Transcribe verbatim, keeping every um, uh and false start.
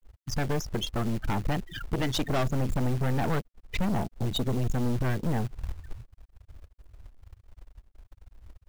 service, which don't need content, but then she could also make something for a network channel, and she could make something for, you know,